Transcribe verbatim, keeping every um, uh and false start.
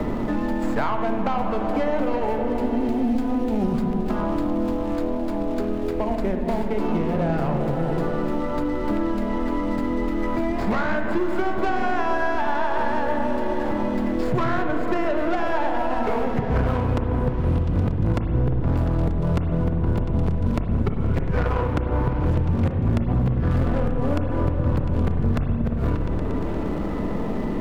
Talking about the ghetto, funky, funky ghetto, trying to survive, trying to stay alive.